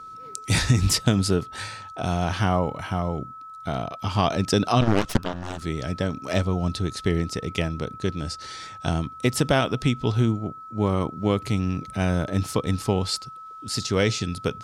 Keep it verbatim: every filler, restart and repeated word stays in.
in terms of uh, how how uh, hard, it's an unwatchable movie. I don't ever want to experience it again. But goodness, um, it's about the people who were working uh, in enforced situations, but